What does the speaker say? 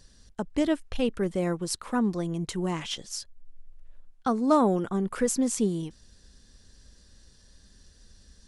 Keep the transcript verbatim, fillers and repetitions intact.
A bit of paper there was crumbling into ashes. Alone on Christmas Eve.